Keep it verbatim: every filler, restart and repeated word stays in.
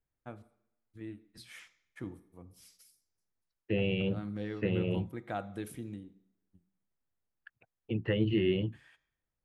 aviso chuva. Então é Sim, meio, meio sim, complicado definir. entendi.